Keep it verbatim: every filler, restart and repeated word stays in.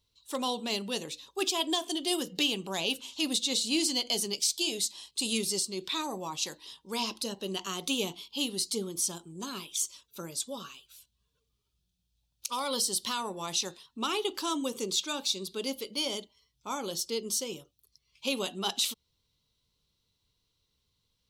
from Old Man Withers, which had nothing to do with being brave. He was just using it as an excuse to use this new power washer, wrapped up in the idea he was doing something nice for his wife. Arliss's power washer might have come with instructions, but if it did, Arliss didn't see them. He wasn't much